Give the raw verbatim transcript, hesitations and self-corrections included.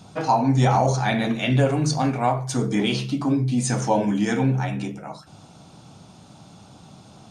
Haben wir auch einen Änderungsantrag zur Berichtigung dieser Formulierung eingebracht.